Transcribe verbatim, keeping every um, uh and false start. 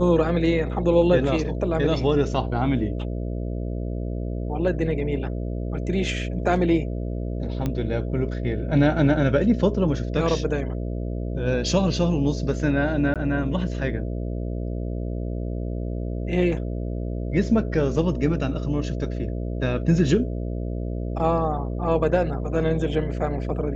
دكتور عامل ايه؟ الحمد لله والله ايه بخير، الاخبار انت اللي ايه عامل ايه؟ الاخبار يا صاحبي، عامل ايه؟ والله الدنيا جميلة. ما قلتليش انت عامل ايه؟ الحمد لله كله بخير. انا انا انا بقالي فتره ما يا رب شفتكش. دايما. آه، شهر شهر ونص، بس انا انا انا ملاحظ حاجه. ايه هي؟ جسمك ظبط جامد عن اخر مره شفتك فيها. انت بتنزل جيم؟ اه اه بدأنا بدأنا ننزل جيم فعلا الفترة دي.